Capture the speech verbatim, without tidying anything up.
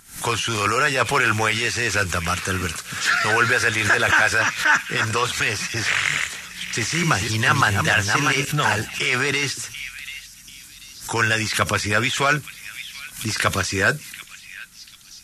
con su dolor allá por el muelle ese de Santa Marta, Alberto. No vuelve a salir de la casa en dos meses. ¿Usted se imagina mandársele no. al Everest con la discapacidad visual? Discapacidad